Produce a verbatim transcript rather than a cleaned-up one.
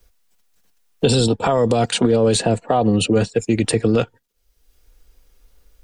This is the power box we always have problems with, if you could take a look.